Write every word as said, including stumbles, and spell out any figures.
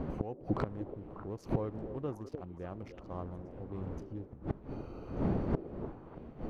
vorprogrammierten Kurs folgen oder sich an Wärmestrahlern orientieren.